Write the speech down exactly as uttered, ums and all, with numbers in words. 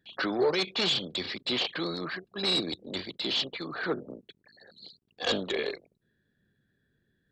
true or it isn't. If it is true, you should believe it, and if it isn't, you shouldn't. And uh,